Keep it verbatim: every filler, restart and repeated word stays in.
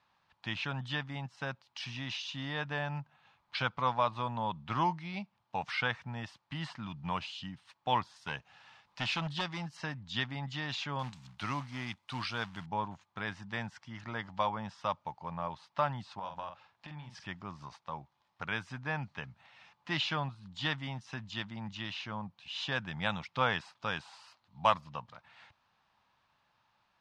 W tysiąc dziewięćset trzydziestym pierwszym przeprowadzono drugi powszechny spis ludności w Polsce. W tysiąc dziewięćset dziewięćdziesiątym w drugiej turze wyborów prezydenckich Lech Wałęsa pokonał Stanisława Tymińskiego, został prezydentem. tysiąc dziewięćset dziewięćdziesiąty siódmy. Janusz, to jest, to jest bardzo dobre.